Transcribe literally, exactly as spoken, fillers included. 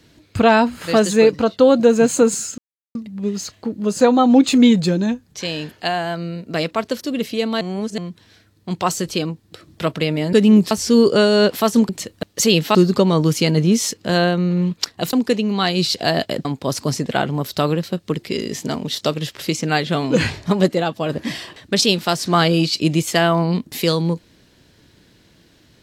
para fazer, para todas essas... Você é uma multimídia, né? Sim. Um, bem, a parte da fotografia é mais um, um passatempo, propriamente. Um faço, uh, faço um Sim, faço tudo como a Luciana disse. Um, a um bocadinho mais... Uh, não posso considerar uma fotógrafa, porque senão os fotógrafos profissionais vão, vão bater à porta. Mas sim, faço mais edição, filme.